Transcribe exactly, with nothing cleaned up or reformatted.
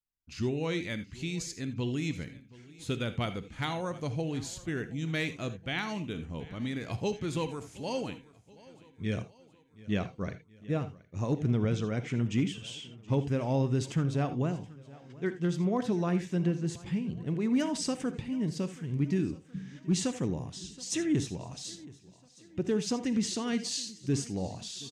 joy and peace in believing, so that by the power of the Holy Spirit you may abound in hope. I mean, hope is overflowing. Yeah. Yeah, right. Yeah. Hope in the resurrection of Jesus. Hope that all of this turns out well. There, there's more to life than to this pain. And we, we all suffer pain and suffering. We do. We suffer loss, serious loss. But there's something besides this loss.